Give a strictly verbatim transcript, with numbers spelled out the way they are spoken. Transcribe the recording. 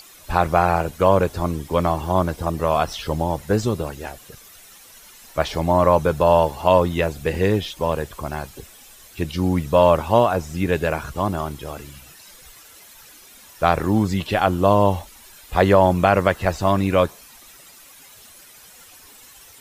پروردگارتان گناهانتان را از شما بزداید و شما را به باغ‌هایی از بهشت وارد کند که جویبارها از زیر درختان آن جاری است. در روزی که الله پیامبر و کسانی را